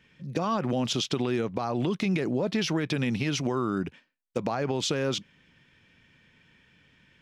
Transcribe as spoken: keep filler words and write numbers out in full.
God wants us to live by looking at what is written in His Word. The Bible says,